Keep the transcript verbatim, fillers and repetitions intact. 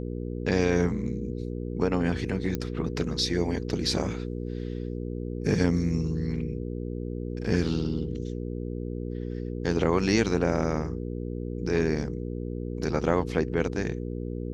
Em, bueno, me imagino que tus preguntas no han sido muy actualizadas. Em, el, el dragón líder de la, de, de la Dragonflight verde